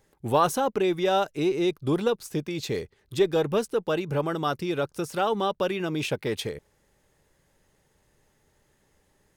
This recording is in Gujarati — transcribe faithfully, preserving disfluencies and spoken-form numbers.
વાસા પ્રેવિયા એ એક દુર્લભ સ્થિતિ છે જે ગર્ભસ્થ પરિભ્રમણમાંથી રક્તસ્રાવમાં પરિણમી શકે છે.